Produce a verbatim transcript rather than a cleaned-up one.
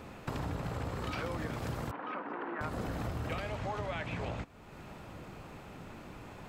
Dino four to actual.